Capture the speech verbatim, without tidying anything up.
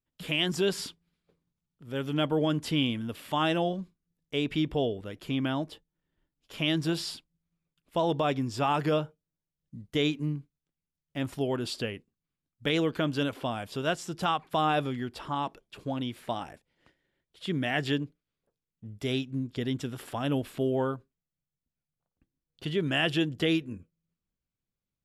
Kansas, they're the number one team. In the final A P poll that came out, Kansas, followed by Gonzaga, Dayton, and Florida State. Baylor comes in at five. So that's the top five of your top twenty-five. Could you imagine Dayton getting to the Final Four? Could you imagine Dayton